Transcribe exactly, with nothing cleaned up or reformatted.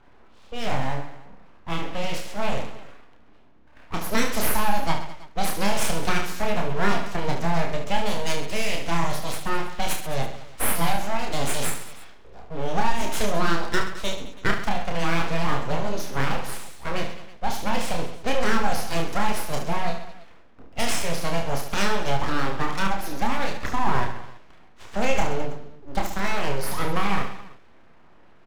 pure and be free. It's not to say that this nation got freedom right from the very beginning. Indeed, there is this dark history of slavery. There's this way too long upkeep, uptake in the idea of women's rights. I mean, this nation didn't always embrace the very issues that it was founded on, but at its very core, freedom defines a man.